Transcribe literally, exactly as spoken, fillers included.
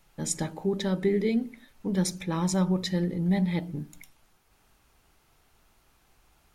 das Dakota Building und das Plaza Hotel in Manhattan.